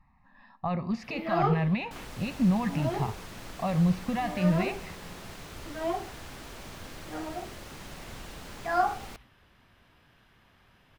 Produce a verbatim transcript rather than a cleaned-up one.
और उसके कॉर्नर में एक नोट लिखा और मुस्कुराते हुए